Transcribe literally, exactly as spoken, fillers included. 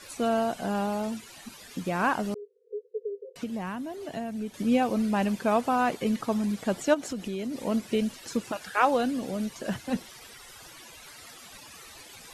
äh, ja, also viel lernen, äh, mit mir und meinem Körper in Kommunikation zu gehen und dem zu vertrauen und äh,